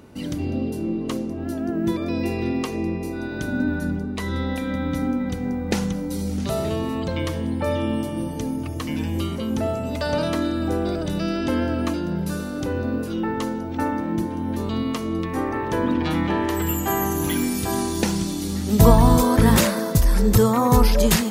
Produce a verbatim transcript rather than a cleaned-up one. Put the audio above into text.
Город, дожди,